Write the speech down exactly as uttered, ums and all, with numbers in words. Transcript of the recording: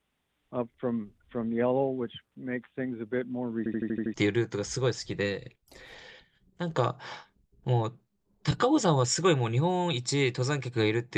up from from yellow, which makes things a bit more っていうルートがすごい好きで、なんかもう高尾山はすごいもう日本一登山客がいるって